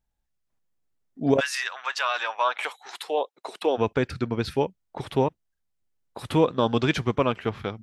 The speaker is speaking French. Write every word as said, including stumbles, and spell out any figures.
Ou vas-y, on va dire, allez, on va inclure Courtois. Courtois, on va pas être de mauvaise foi. Courtois. Courtois, non, Modric, on peut pas l'inclure, frère.